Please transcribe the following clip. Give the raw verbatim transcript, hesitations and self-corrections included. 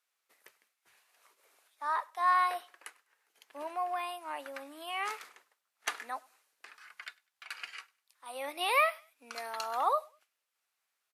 Shot guy? Boomerang, are you in here? Nope. Are you in here? No.